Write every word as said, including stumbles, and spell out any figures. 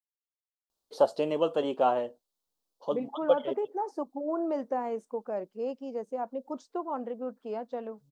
Sustainable तरीका है। बिल्कुल, और पता है इतना सुकून मिलता है इसको करके कि जैसे आपने कुछ तो कंट्रीब्यूट किया, चलो